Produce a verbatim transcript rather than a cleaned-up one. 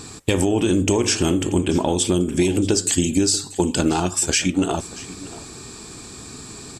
Er wurde in Deutschland und im Ausland während des Krieges und danach verschieden ab.